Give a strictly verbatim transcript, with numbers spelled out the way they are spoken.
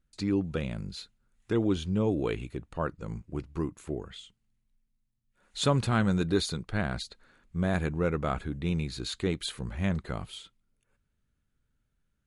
steel bands. There was no way he could part them with brute force. Sometime in the distant past, Matt had read about Houdini's escapes from handcuffs.